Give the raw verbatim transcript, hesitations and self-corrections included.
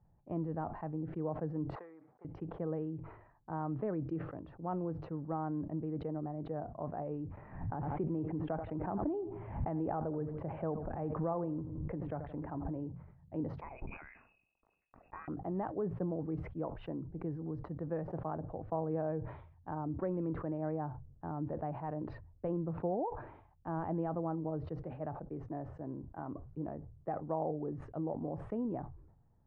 ended up having a few offers, and two particularly um, very different. One was to run and be the general manager of a, a Sydney construction company, and the other was to help a growing construction company in Australia. Um, and that was the more risky option because it was to diversify the portfolio, um, bring them into an area um, that they hadn't been before. Uh, and the other one was just to head up a business, and um, you know, that role was a lot more senior.